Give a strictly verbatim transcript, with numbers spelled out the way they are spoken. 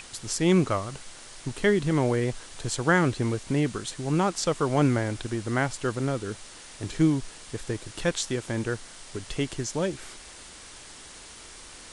was the same God who carried him away to surround him with neighbors who will not suffer one man to be the master of another, and who, if they could catch the offender, would take his life.